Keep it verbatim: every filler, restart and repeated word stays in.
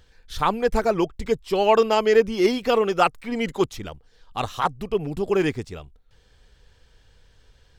সামনে থাকা লোকটিকে চড় না মেরে দিই এই কারণে দাঁত কিড়মিড় করছিলাম আর হাত দুটো মুঠো করে রেখেছিলাম।